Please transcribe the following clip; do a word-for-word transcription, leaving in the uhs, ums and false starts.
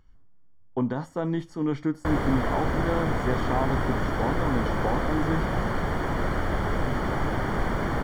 Und das dann nicht zu unterstützen, finde ich auch wieder sehr schade für die Sportler und den Sport an sich.